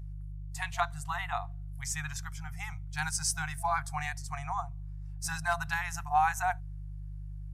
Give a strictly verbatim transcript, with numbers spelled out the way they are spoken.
Ten chapters later, we see the description of him. Genesis thirty-five, twenty-eight to twenty-nine. It says, now the days of Isaac